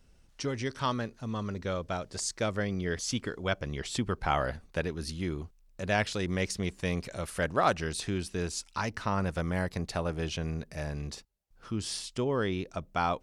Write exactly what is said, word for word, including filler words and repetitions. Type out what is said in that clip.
George, your comment a moment ago about discovering your secret weapon, your superpower, that it was you, it actually makes me think of Fred Rogers, who's this icon of American television and whose story about